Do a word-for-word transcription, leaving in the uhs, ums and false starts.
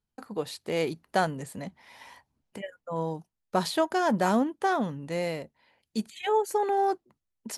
覚悟して行ったんですね。で、あの、場所がダウンタウンで、一応その、